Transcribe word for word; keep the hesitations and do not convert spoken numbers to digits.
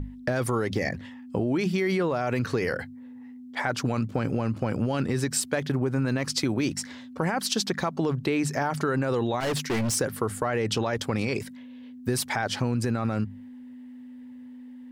ever again. We hear you loud and clear. Patch one point one point one is expected within the next two weeks, perhaps just a couple of days after another live stream set for Friday, July twenty-eighth. This patch hones in on a